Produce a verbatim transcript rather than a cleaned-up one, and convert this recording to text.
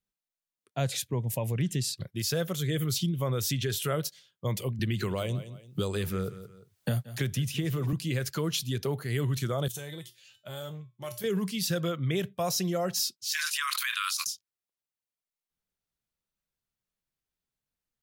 uitgesproken favoriet is. Die cijfers geven misschien van uh, C J Stroud, want ook DeMeco Ryan wel even ja. krediet geven. Rookie headcoach, die het ook heel goed gedaan heeft eigenlijk. Um, maar twee rookies hebben meer passing yards sinds het jaar tweeduizend.